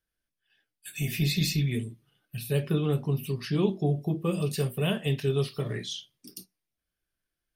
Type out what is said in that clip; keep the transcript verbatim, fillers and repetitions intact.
Edifici civil, es tracta d'una construcció que ocupa el xamfrà entre dos carrers.